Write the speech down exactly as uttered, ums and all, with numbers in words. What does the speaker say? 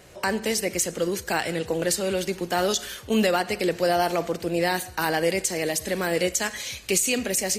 antes de que se produzca en el Congreso de los Diputados un debate que le pueda dar la oportunidad a la derecha y a la extrema derecha, que siempre se ha